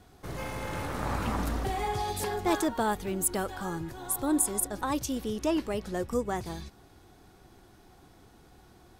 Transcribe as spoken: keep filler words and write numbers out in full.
better bathrooms dot com, sponsors of I T V Daybreak Local Weather.